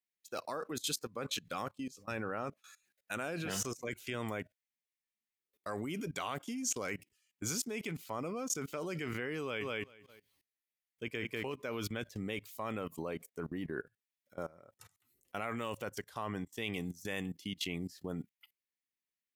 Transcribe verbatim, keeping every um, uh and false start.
the art was just a bunch of donkeys lying around. And I just yeah. was like feeling like, are we the donkeys? Like, is this making fun of us? It felt like a very like like like, like a like quote that was meant to make fun of like the reader. Uh, and I don't know if that's a common thing in Zen teachings when